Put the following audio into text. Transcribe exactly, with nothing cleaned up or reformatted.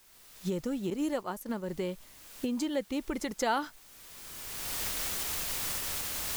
ஏதோ எரியற வாசனை வருதே, இன்ஜின்ல தீ பிடிச்சிடுச்சா?